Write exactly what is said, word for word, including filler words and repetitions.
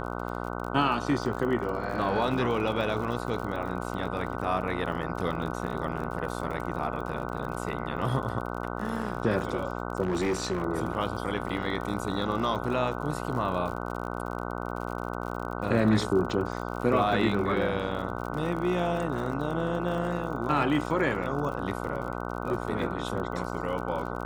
Ah, sì, sì, ho capito. Eh... No, Wonderwall, vabbè, la conosco perché me l'hanno insegnata la chitarra, chiaramente quando, insegni, quando impari a suonare la chitarra te la, te la insegnano. Certo, però, famosissima quella. Sì, tra l'altro tra le prime che ti insegnano. No, quella, come si chiamava? Eh, eh mi sfugge. Però Flying, ho capito qual è. Maybe I... Na, na, na, na, ah, Live Forever. Live Forever. Live Forever, certo. Conosco proprio poco.